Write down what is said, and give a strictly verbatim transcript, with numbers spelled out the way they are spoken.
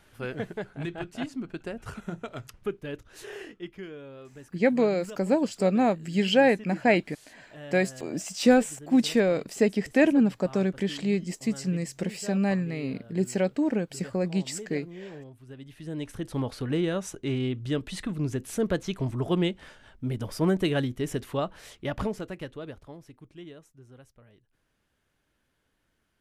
Непотизм, peut-être? Peut-être. Я бы сказала, что она въезжает на хайпе. То есть сейчас куча всяких терминов, которые пришли действительно из профессиональной литературы психологической. Vous avez diffusé un extrait de son morceau Layers, et bien puisque vous nous êtes sympathique, on vous le remet, mais dans son intégralité cette fois. Et après on s'attaque à toi, Bertrand, on s'écoute Layers de The Last Parade.